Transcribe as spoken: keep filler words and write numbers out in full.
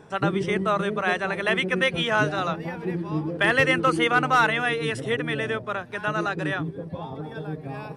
ਸਾਡਾ ਵਿਸ਼ੇਸ਼ ਤੌਰ 'ਤੇ ਉਪਰਾਇਆ ਚੱਲ ਗਿਆ। ਲੈ ਵੀ ਕਿਤੇ ਕੀ ਹਾਲ ਚਾਲ ਆ? ਪਹਿਲੇ ਦਿਨ ਤੋਂ ਸੇਵਾ ਨਿਭਾ ਰਹੇ ਹੋ ਇਸ ਖੇਡ ਮੇਲੇ ਦੇ ਉੱਪਰ, ਕਿੱਦਾਂ ਦਾ ਲੱਗ ਰਿਹਾ?